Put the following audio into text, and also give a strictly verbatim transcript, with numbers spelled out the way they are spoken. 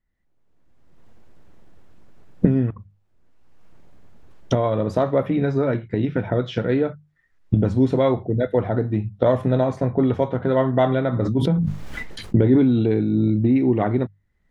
امم. اه لا، بس عارف بقى في ناس بقى كيف الحلويات الشرقيه، البسبوسه بقى والكنافه والحاجات دي. تعرف ان انا اصلا كل فتره كده بعمل بعمل انا بسبوسه. بجيب ال- الدقيق والعجينه